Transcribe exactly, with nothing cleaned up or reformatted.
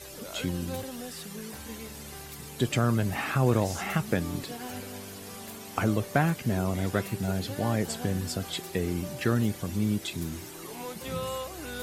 to determine how it all happened, I look back now and I recognize why it's been such a journey for me to